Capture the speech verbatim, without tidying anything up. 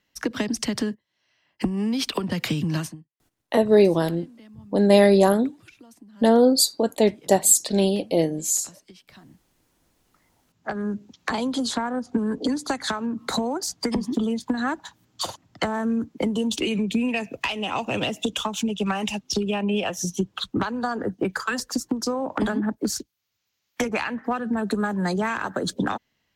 gebremst hätte, nicht unterkriegen lassen. Everyone, when they are young, knows what their destiny is. Ähm, eigentlich war das ein Instagram-Post, den ich gelesen habe, ähm, in dem es eben ging, dass eine auch M S-Betroffene gemeint hat, so ja, nee, also sie wandern ist ihr Größtes und so. Und dann habe ich ihr geantwortet und habe gemeint, na ja, aber ich bin auch